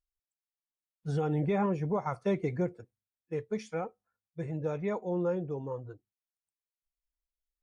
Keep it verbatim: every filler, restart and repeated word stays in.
Zanîngehan ji bo hefteyekê girtin, lê piştre bihîndariya online domandin.